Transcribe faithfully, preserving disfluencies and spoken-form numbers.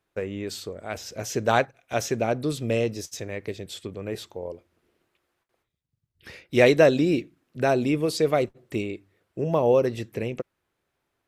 É isso. A, a cidade, a cidade dos Médici, né, que a gente estudou na escola. E aí dali, dali você vai ter uma hora de trem